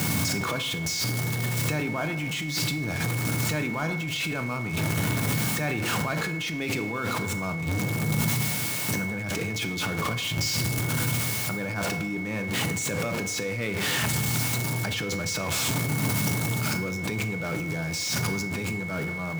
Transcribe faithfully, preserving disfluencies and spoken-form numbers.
asking questions. Daddy, why did you choose to do that? Daddy, why did you cheat on Mommy? Daddy, why couldn't you make it work with Mommy? And I'm going to have to answer those hard questions. I'm going to have to be a man and step up and say, hey, I chose myself. I wasn't thinking about you guys. I wasn't thinking about your mom.